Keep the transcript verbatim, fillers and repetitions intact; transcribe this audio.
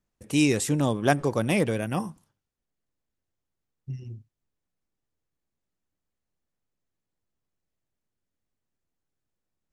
Vestidos, y uno blanco con negro era, ¿no? Mm.